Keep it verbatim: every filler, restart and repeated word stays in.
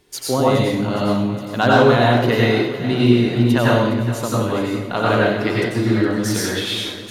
explain, um, and I would advocate me, me telling somebody, I would advocate to do your research.